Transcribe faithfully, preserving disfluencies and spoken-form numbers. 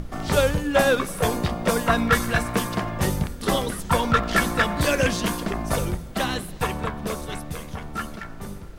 Je le sens que la méga plastique et transforme mes critères biologiques. Ce gaz développe notre esprit critique.